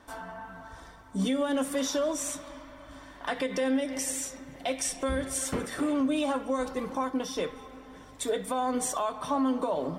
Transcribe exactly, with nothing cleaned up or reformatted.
U N officials, academics, experts with whom we have worked in partnership to advance our common goal,